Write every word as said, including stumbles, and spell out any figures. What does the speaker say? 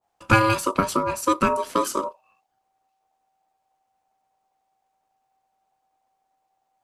Para la situación así tan difícil.